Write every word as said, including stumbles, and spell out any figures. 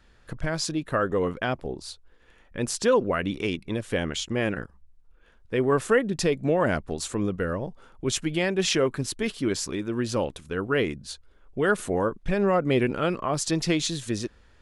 capacity cargo of apples, and still Whitey ate in a famished manner. They were afraid to take more apples from the barrel, which began to show conspicuously the result of their raids. Wherefore, Penrod made an unostentatious visit